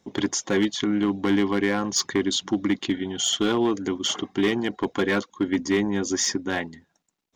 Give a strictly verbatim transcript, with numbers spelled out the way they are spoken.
представителю Боливарианской Республики Венесуэла для выступления по порядку ведения заседания.